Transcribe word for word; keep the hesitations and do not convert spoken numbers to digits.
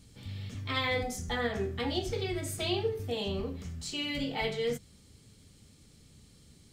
And um, I need to do the same thing to the edges.